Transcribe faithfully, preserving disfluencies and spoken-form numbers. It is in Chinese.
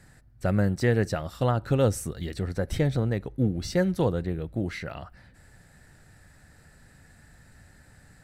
咱们接着讲赫拉克勒斯，也就是在天上的那个五仙座的这个故事啊。